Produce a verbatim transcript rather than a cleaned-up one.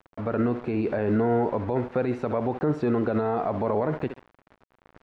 barano ke no bom feri sababu kan seno gana abora waranka